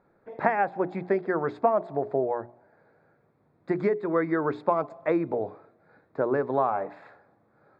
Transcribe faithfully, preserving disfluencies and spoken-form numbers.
past what you think you're responsible for to get to where you're responsible to live life